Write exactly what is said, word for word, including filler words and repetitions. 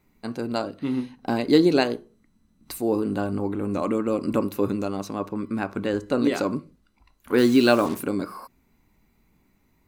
Inte hundar. Mm. Jag gillar två hundar någorlunda. Och då de, de två hundarna som var på, med på dejten liksom. Yeah. Och jag gillar dem för de är